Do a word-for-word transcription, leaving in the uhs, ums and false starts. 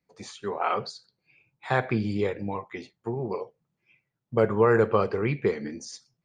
this new house, happy he had mortgage approval, but worried about the repayments.